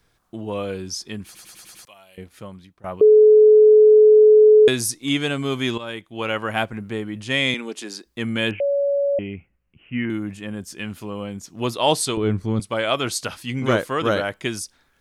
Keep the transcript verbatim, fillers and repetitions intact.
was influenced by films you probably. Is even a movie like Whatever Happened to Baby Jane, which is immeasurably huge in its influence, was also influenced by other stuff. You can go right, further right. back because